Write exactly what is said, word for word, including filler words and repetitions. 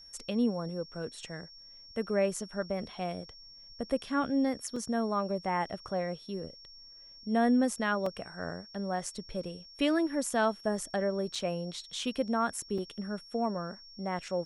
anyone who approached her, the grace of her bent head, but the countenance was no longer that of Clara Hewitt. None must now look at her, unless to pity. Feeling herself thus utterly changed, she could not speak in her former natural